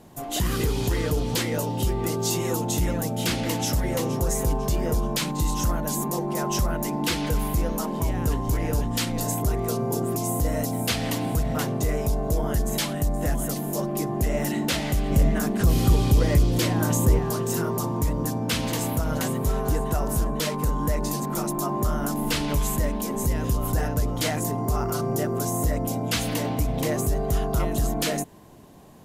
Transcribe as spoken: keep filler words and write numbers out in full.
Keep it real, real, keep it chill, chill and keep it trill. What's the deal? We just trying to smoke out, trying to get the feel. I'm on the real, just like a movie set. With my day ones, that's a fucking bet. And I come correct, and I say one time I'm gonna be just fine. Your thoughts and recollections cross my mind for no seconds. Flabbergasted, why I'm never second. You steady guessing, I'm just blessed.